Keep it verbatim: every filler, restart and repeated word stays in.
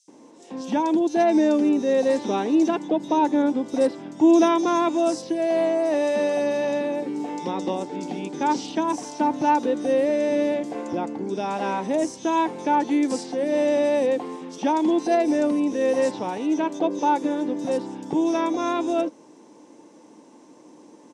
Já mudei meu endereço, ainda tô pagando preço por amar você. Uma dose de cachaça pra beber, pra curar a ressaca de você. Já mudei meu endereço, ainda tô pagando preço por amar você.